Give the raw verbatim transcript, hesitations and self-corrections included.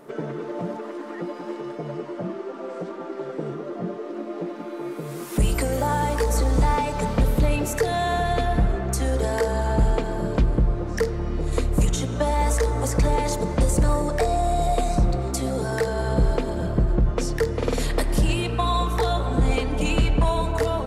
We collide into light and the flames turn to dust. Future past was clash, but there's no end to us. I keep on falling, keep on crawling.